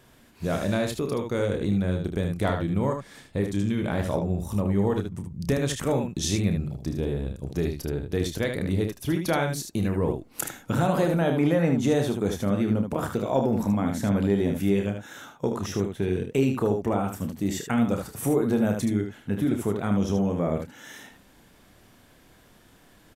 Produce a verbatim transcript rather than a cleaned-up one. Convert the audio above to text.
Ja, en hij speelt ook uh, in uh, de band Gare du Nord. Heeft dus nu een eigen album genomen. Je hoorde Dennis Kroon zingen op, dit, uh, op dit, uh, deze track. En die heet Three Times in a Row. We gaan nog even naar het Millennium Jazz Orchestra. Die hebben een prachtig album gemaakt samen met Lilian Vieira. Ook een soort uh, eco-plaat, want het is aandacht voor de natuur. Natuurlijk voor het Amazonewoud.